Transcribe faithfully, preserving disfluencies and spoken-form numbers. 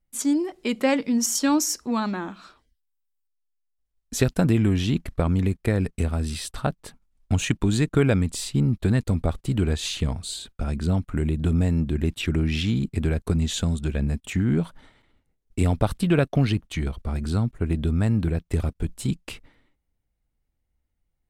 médecine est-elle une science ou un art? Certains des logiques, parmi lesquels Érasistrate, ont supposé que la médecine tenait en partie de la science, par exemple les domaines de l'étiologie et de la connaissance de la nature, et en partie de la conjecture, par exemple les domaines de la thérapeutique